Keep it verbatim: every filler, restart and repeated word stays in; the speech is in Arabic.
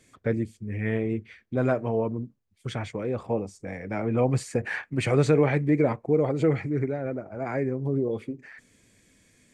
مختلف نهائي. لا لا، هو م- مفيش عشوائيه خالص يعني. لا، اللي هو مش مش حداشر واحد بيجري على الكوره و11 واحد بيجري. لا لا لا لا، عادي هم بيبقوا واقفين.